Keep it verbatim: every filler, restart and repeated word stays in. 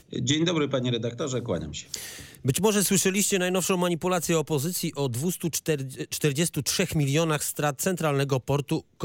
Dzień dobry, panie redaktorze, kłaniam się. Być może słyszeliście najnowszą manipulację opozycji o dwustu czterdziestu trzech milionach strat Centralnego Portu